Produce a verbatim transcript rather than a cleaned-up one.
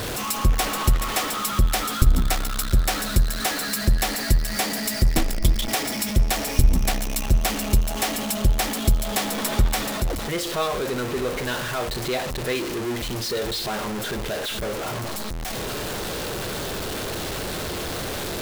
In this part we're going to be looking at how to deactivate the routine service light on the Twinplex program.